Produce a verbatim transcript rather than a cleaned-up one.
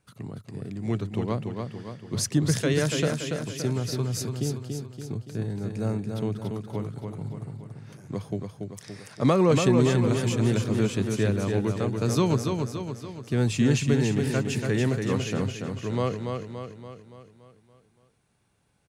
כלומר, לימוד התורה, עוסקים בחיי השעה, רוצים לעשות עסקים, לקנות נדל"ן, לקנות קוקה קולה, בחור. אמר לו השני לחבר שהציע להרוג אותם, תעזוב אותו, כיוון שיש ביניהם אחד שקיימת לו השעה. כלומר,